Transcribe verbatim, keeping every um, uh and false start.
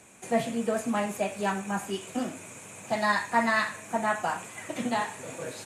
especially those mindset yang masih hmm, kena kena kenapa kena